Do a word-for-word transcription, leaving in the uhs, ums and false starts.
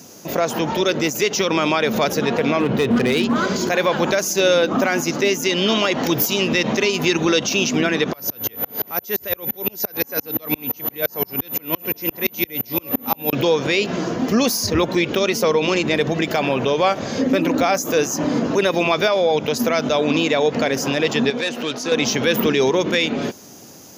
Infrastructură de zece ori mai mare față de terminalul T trei, care va putea să tranziteze numai puțin de trei virgulă cinci milioane de pasageri. Acest aeroport nu se adresează doar municipiului sau județul nostru, ci întregii regiuni a Moldovei, plus locuitorii sau românii din Republica Moldova, pentru că astăzi, până vom avea o autostradă a unirii a opt care să ne lege de vestul țării și vestul Europei,